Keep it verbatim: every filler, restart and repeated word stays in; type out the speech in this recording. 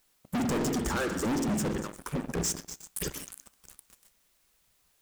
mit der digitalen Welt in Verbindung gekommen bist.